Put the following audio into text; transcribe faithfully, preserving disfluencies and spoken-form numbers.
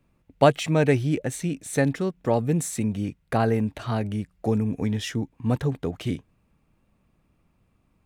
ꯄꯆꯃꯔꯍꯤ ꯑꯁꯤ ꯁꯦꯟꯇ꯭ꯔꯦꯜ ꯄ꯭ꯔꯣꯚꯤꯟꯁꯁꯤꯡꯒꯤ ꯀꯥꯂꯦꯟ ꯊꯥꯒꯤ ꯀꯣꯅꯨꯡ ꯑꯣꯏꯅꯁꯨ ꯃꯊꯧ ꯇꯧꯈꯤ꯫